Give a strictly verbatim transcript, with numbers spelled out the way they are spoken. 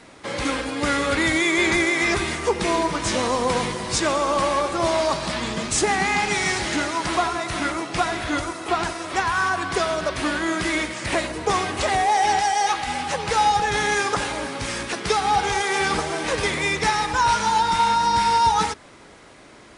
눈물이 멈춰져도 이제는 goodbye goodbye goodbye 나를 떠나보니 행복해 한 걸음 한 걸음 네가